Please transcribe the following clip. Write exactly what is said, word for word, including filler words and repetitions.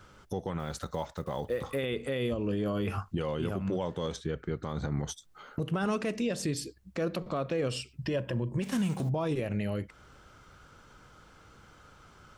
kokonaista kahta kautta. Ei, ei, ei ollut jo ihan. Joo, joku ihan puolitoista jep, jotain semmoista. Mutta mä en oikein tiedä, siis kertokaa te jos tiedätte, mutta mitä niinku Bayerni oikein